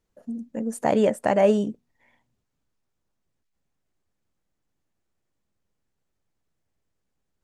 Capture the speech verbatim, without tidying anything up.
Me gustaría estar ahí.